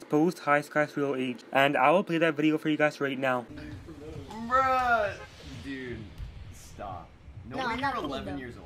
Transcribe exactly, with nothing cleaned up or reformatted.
Supposed high skies real age, and I will play that video for you guys right now. Bruh, dude, stop. No, no, you're eleven years old.